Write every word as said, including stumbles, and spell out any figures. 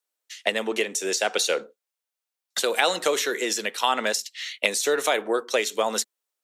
And then we'll get into this episode. So Alan Kocher is an economist and certified workplace wellness